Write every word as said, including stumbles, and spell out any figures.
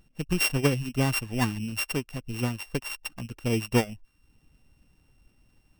He pushed away his glass of wine and still kept his eyes fixed on the closed door.